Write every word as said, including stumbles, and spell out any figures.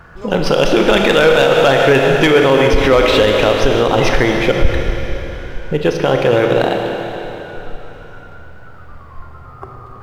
I'm sorry, I still can't get over the fact that they're doing all these drug shake-ups in an ice cream truck. I just can't get over that.